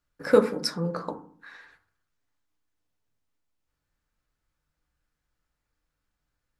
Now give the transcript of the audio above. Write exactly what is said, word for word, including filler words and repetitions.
客服窗口。